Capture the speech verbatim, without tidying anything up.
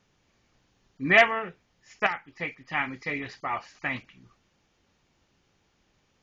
Never stop to take the time to tell your spouse thank you.